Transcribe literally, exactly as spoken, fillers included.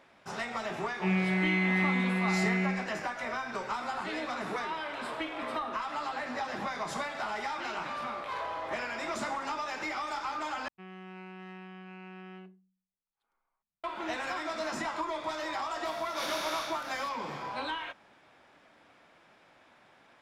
Lengua de fuego. Sienta que te está quemando. Habla la lengua de fuego. Habla la lengua de fuego. Suéltala y háblala. El enemigo se burlaba de ti. Ahora habla la lengua. El enemigo te decía, tú no puedes ir. Ahora yo puedo. Yo conozco al león.